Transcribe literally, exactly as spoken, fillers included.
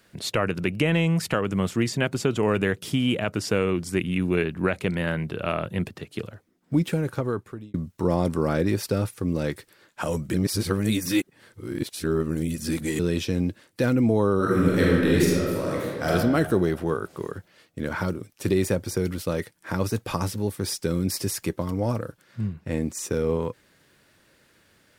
start at the beginning, start with the most recent episodes, or are there key episodes that you would recommend uh, in particular? We try to cover a pretty broad variety of stuff, from like how business is easy, regulation, down to more everyday stuff like how does a microwave work, or you know, how do, today's episode was like, how is it possible for stones to skip on water? Hmm. And so